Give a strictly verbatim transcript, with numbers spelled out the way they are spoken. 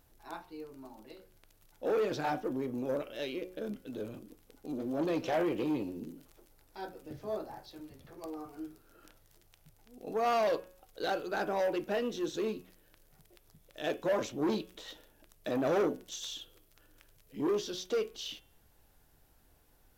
After you mowed it? Oh yes, after we mowed it, uh, the, when they carried in. Ah, but before that, somebody'd come along and... Well, that, that all depends, you see. Of course, wheat and oats, you used to stitch.